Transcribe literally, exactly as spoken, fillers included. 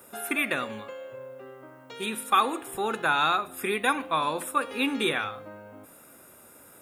freedom. He fought for the freedom of India.